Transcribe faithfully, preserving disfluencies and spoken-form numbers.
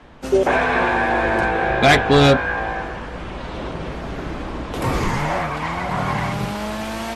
Backflip.